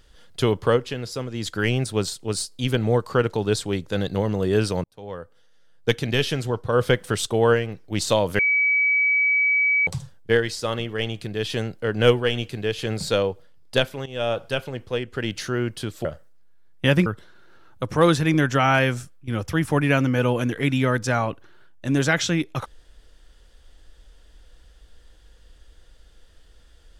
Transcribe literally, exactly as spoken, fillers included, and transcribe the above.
to approach into some of these greens was was even more critical this week than it normally is on tour. The conditions were perfect for scoring. We saw very, very sunny, rainy condition or no rainy conditions, so definitely, uh, definitely played pretty true to form. Yeah, I think a pro is hitting their drive, you know, three forty down the middle, and they're eighty yards out, and there's actually a